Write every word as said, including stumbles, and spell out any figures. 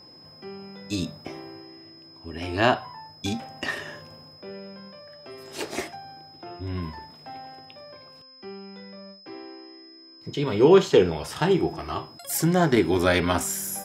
い。これがい。うん。じゃあ今用意してるのが最後かな。ツナでございます。